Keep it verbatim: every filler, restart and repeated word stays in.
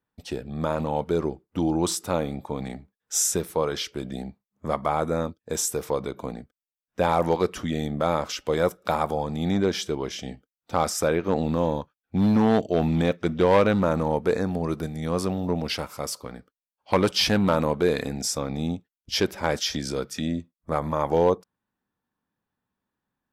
که منابع رو درست تعیین کنیم، سفارش بدیم و بعدم استفاده کنیم. در واقع توی این بخش باید قوانینی داشته باشیم تا از طریق اونا نوع و مقدار منابع مورد نیازمون رو مشخص کنیم. حالا چه منابع انسانی، چه تجهیزاتی و مواد.